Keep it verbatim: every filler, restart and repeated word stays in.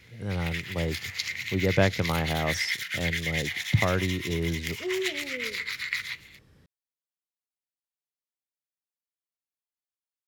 And then I'm like, we get back to my house and like party is